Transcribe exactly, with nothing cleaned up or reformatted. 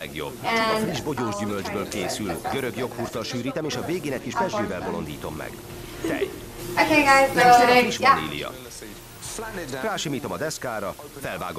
Legjobb. A friss bogyós gyümölcsből készül, görög joghurttal sűrítem, és a végén egy kis pezsgővel bolondítom meg. Tej. Okay, guys, so, friss vanília. Rásimítom a deszkára, felvágom.